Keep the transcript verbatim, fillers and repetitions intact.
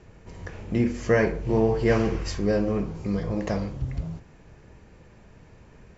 Deep Fried Ngoh Hiang IS Well known in My Hometown